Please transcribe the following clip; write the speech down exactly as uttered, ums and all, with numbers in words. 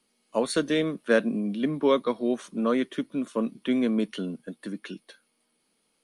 Außerdem werden in Limburgerhof neue Typen von Düngemitteln entwickelt.